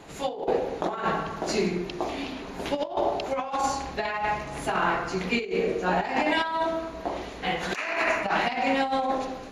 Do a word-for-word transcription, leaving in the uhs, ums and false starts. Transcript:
four, one, two, three, four, cross, back, side, together, diagonal, and left, diagonal,